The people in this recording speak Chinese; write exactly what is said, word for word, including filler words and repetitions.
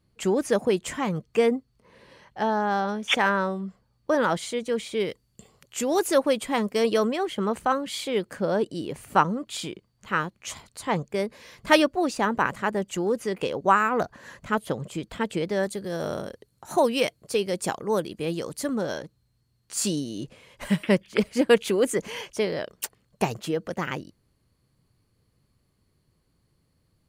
竹子会串根。呃，想问老师，就是竹子会串根，有没有什么方式可以防止它串串根？他又不想把他的竹子给挖了，他总觉他觉得这个后院这个角落里边有这么几这个竹子，这个感觉不大一